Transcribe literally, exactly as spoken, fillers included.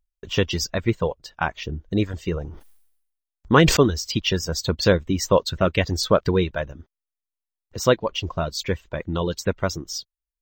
that judges every thought, action, and even feeling. Mindfulness teaches us to observe these thoughts without getting swept away by them. It's like watching clouds drift but acknowledge their presence.